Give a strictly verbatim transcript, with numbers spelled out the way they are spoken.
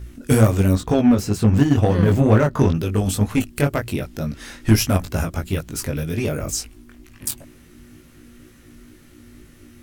överenskommelse som vi har med våra kunder, de som skickar paketen, hur snabbt det här paketet ska levereras.